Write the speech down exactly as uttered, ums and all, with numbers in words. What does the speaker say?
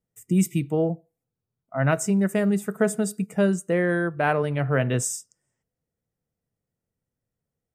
if these people are not seeing their families for Christmas because they're battling a horrendous